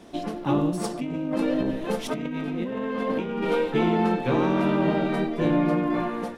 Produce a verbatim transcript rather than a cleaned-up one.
ausgeht, stehe ich im Garten